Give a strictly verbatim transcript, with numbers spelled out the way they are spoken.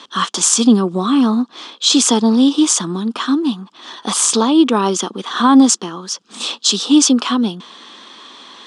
After sitting a while, she suddenly hears someone coming. A sleigh drives up with harness bells. She hears him coming.